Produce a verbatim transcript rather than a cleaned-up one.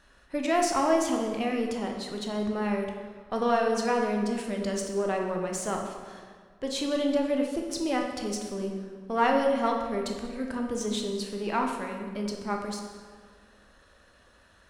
Her dress always had an airy touch, which I admired, although I was rather indifferent as to what I wore myself. But she would endeavor to fix me up tastefully, while I would help her to put her compositions for the offering into proper